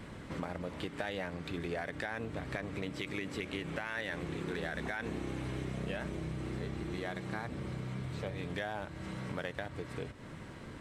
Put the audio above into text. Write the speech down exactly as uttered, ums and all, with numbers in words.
marmut kita yang diliarkan, bahkan kelinci-kelinci kita yang diliarkan, ya, diliarkan sehingga mereka betul